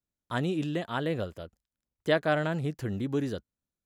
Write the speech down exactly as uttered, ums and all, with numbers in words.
आनी इल्लें आलें घालतात. त्या कारणान ही थंडी बरी जाता.